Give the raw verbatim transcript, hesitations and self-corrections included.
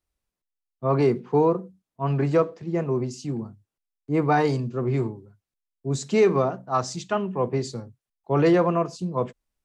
Okay four on reserve three and OBC one, ये by interview होगा। उसके बाद assistant professor college of nursing